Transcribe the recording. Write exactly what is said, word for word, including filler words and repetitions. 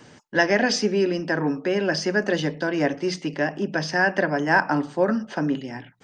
La Guerra Civil interrompé la seva trajectòria artística i passà a treballar al forn familiar.